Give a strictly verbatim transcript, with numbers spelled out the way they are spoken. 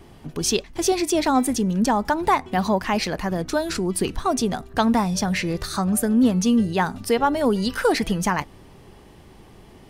不屑，他先是介绍自己名叫钢蛋，然后开始了他的专属嘴炮技能。钢蛋像是唐僧念经一样，嘴巴没有一刻是停下来。